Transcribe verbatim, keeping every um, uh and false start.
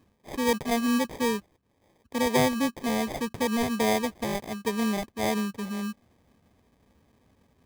She would tell him the truth, but it was because she could not bear the thought of giving up Riding to him.